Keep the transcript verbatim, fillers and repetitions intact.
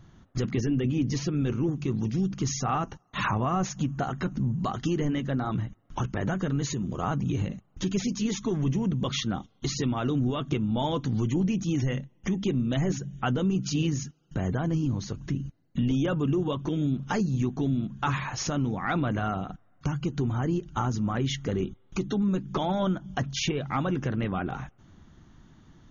जबकि जिंदगी जिस्म में रूह के वजूद के साथ हवास की ताकत बाकी रहने का नाम है। और पैदा करने से मुराद यह है कि किसी चीज को वजूद बख्शना। इससे मालूम हुआ कि मौत वजूदी चीज है, क्योंकि महज अदमी चीज पैदा नहीं हो सकती। लियब्लुवकुम अय्युकुम अहसनु अमला, ताकि तुम्हारी आजमाइश करे कि तुम में कौन अच्छे अमल करने वाला है।